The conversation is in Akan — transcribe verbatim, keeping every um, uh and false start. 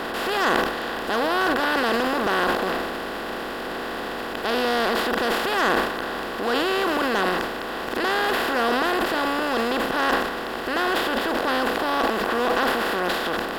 a ɛwɔ Ghana no mu baako. Ɛyɛ asukɛse a wɔyi mu nam na fra ɔmantam mu nnipa nam so so kwan kɔ nkuro afoforo so.